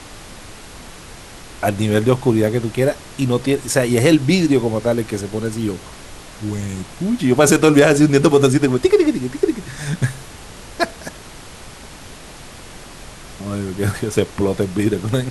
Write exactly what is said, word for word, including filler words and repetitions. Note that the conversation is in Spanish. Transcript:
al nivel de oscuridad que tú quieras, y no tiene, o sea, y es el vidrio como tal el que se pone así. Yo, güey, puchi, yo pasé todo el viaje así hundiendo botoncitos, como tic, tic, tic, tic, tic. Ay, que se explote el vidrio.